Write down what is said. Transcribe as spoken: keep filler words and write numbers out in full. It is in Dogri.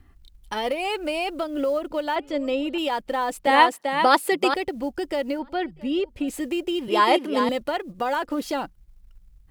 अरे, में बंगलोर कोला चेन्नई दी यात्रा आस्तै बस्स टिकट बुक करने उप्पर बीह् फीसदी दी रियायत मिलने पर बड़ा खुश आं।